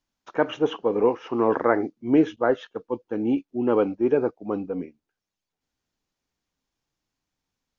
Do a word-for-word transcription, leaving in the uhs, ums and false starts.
Els caps d'esquadró són el rang més baix que pot tenir una bandera de comandament.